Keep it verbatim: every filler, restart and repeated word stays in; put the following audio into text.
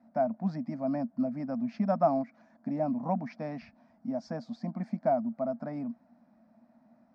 impactar positivamente na vida dos cidadãos, criando robustez e acesso simplificado para atrair